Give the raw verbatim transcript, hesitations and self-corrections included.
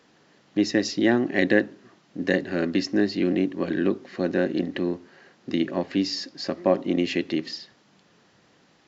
Missus Yang added that her business unit will look further into the office's support initiatives